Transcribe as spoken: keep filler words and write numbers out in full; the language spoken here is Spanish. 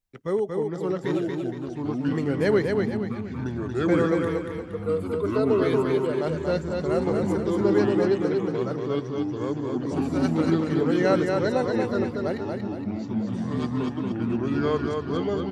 juego con una sola ficha. Me engañé, güey. Pero lo que nosotros contamos, güey, más estabas esperando. Entonces no había no había que yo no llegaba a la escuela, güey.